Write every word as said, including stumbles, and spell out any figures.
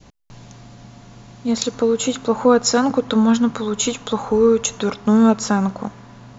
если получить плохую оценку то можно получить плохую четвертную оценку